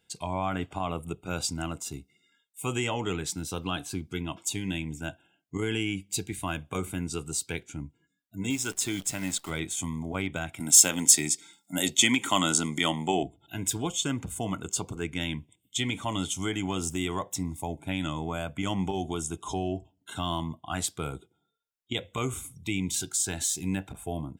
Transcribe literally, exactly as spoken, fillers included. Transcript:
or are they part of the personality? For the older listeners, I'd like to bring up two names that really typify both ends of the spectrum. And these are two tennis greats from way back in the seventies, and that is Jimmy Connors and Bjorn Borg. And to watch them perform at the top of their game, Jimmy Connors really was the erupting volcano, where Bjorn Borg was the cool, calm iceberg. Yet both deemed success in their performance.